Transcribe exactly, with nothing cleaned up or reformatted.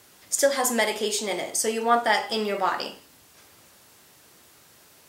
still has medication in it, so you want that in your body.